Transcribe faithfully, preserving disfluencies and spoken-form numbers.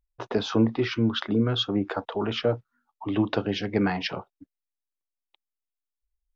der sunnitischen Muslime sowie katholischer und lutherischer Gemeinschaften.